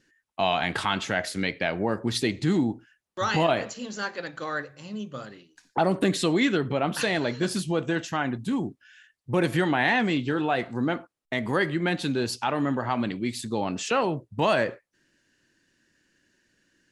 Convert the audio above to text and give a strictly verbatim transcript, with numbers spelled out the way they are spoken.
uh, and contracts to make that work, which they do. Brian, but that team's not going to guard anybody. I don't think so either, but I'm saying like, this is what they're trying to do. But if you're Miami, you're like, remember, and Greg, you mentioned this, I don't remember how many weeks ago on the show, but